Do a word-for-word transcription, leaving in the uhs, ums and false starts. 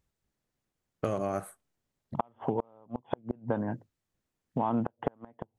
اه عارف. عارفه، آه، مضحك جدا يعني. وعندك ماكس